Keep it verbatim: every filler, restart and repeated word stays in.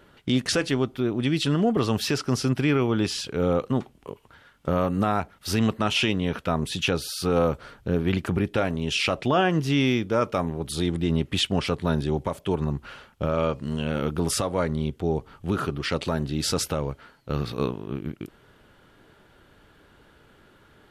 И, кстати, вот удивительным образом все сконцентрировались, ну, на взаимоотношениях там сейчас с Великобританией, с Шотландией, да, там вот заявление, письмо Шотландии о повторном голосовании по выходу Шотландии из состава